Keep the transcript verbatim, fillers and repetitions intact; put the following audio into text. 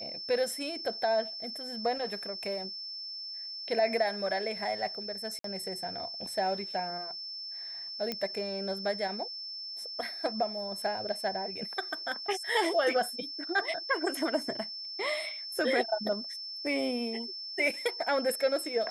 Eh, pero sí, total. Entonces, bueno, yo creo que, que la gran moraleja de la conversación es esa, ¿no? O sea, ahorita, ahorita que nos vayamos, vamos a abrazar a alguien o algo así. Vamos a abrazar. Súper random. Sí. Sí, a un desconocido.